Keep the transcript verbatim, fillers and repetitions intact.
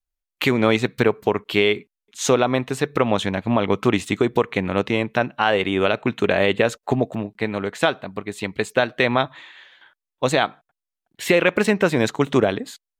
que uno dice, pero ¿por qué solamente se promociona como algo turístico y por qué no lo tienen tan adherido a la cultura de ellas como, como que no lo exaltan? Porque siempre está el tema, o sea, sí hay representaciones culturales,